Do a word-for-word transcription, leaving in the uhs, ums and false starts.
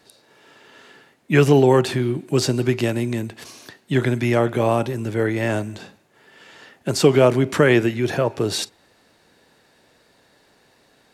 You're the Lord who was in the beginning, and you're going to be our God in the very end. And so, God, we pray that you'd help us